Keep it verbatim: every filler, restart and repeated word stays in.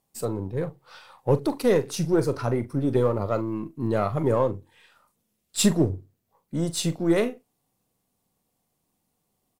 있었는데요. 어떻게 지구에서 달이 분리되어 나갔냐 하면 지구, 이 지구의